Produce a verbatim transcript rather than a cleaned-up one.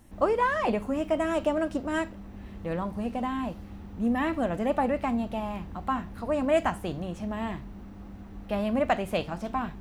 โอ้ยได้เดี๋ยวคุยให้ก็ได้แกไม่ต้องคิดมากเดี๋ยวลองคุยให้ก็ได้ดีมากเผื่อเราจะได้ไปด้วยกันไงแกเอาป่ะเขาก็ยังไม่ได้ตัดสินนี่ใช่ไหมแกยังไม่ได้ปฏิเสธเขาใช่ป่ะ